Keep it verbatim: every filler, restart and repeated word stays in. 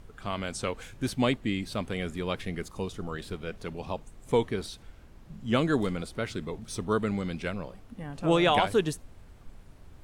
comments. So this might be something as the election gets closer, Marisa, that uh, will help focus younger women especially, but suburban women generally. Yeah, totally. Well, yeah, okay. also just